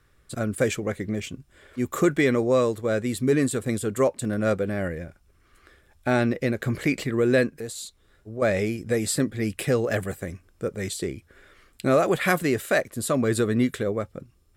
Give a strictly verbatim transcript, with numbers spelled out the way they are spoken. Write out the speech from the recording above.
and facial recognition. You could be in a world where these millions of things are dropped in an urban area, and in a completely relentless way, they simply kill everything that they see. Now, that would have the effect in some ways of a nuclear weapon.